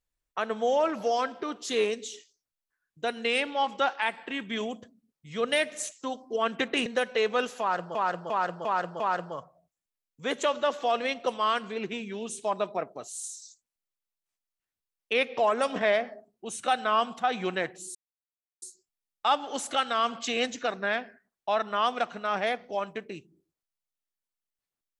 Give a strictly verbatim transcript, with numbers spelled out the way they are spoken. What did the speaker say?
Anmol want to change the name of the attribute units to quantity in the table farmer, farmer, farmer, farmer, farmer. Which of the following command will he use for the purpose? एक column है, उसका नाम था units, अब उसका नाम change करना है और नाम रखना है क्वांटिटी।